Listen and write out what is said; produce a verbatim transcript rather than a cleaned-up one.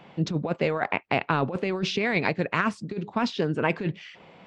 to what they were, uh, what they were sharing. I could ask good questions, and I could